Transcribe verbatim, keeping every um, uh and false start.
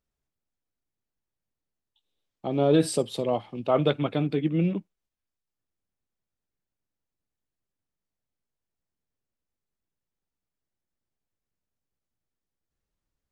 انا لسه بصراحة، انت عندك مكان تجيب منه؟